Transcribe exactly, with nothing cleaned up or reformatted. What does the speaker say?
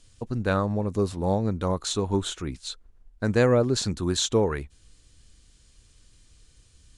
up and down one of those long and dark Soho streets, and there I listened to his story.